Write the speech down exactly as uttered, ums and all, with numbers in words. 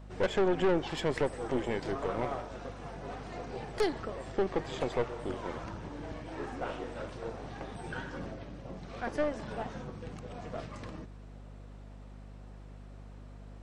Ja się urodziłem tysiąc lat później tylko, no. Tylko? Tylko tysiąc lat później. A co jest dwa?